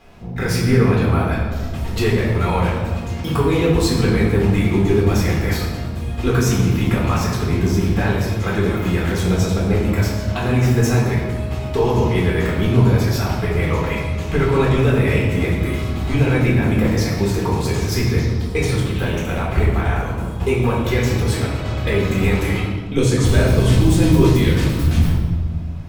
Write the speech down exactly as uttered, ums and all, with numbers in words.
Recibieron la llamada. Llega en una hora y con ella posiblemente un diluvio de pacientes, lo que significa más expedientes digitales, radiografías, resonancias magnéticas, análisis de sangre. Todo viene de camino gracias a Penélope, pero con la ayuda de A T and T y una red dinámica que se ajuste como se necesite, este hospital estará preparado en cualquier situación. A T and T, los expertos usan Goodyear.